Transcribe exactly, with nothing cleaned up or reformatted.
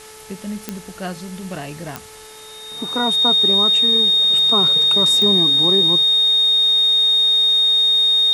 изпитаници да покажат добра игра. До края с тази три мачи станаха така силни отбори.